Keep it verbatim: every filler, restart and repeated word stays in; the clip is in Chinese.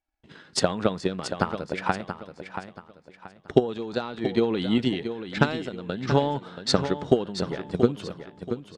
墙上写满大大的拆，破旧家具丢了一地，拆散的门窗像是破洞的眼睛跟嘴。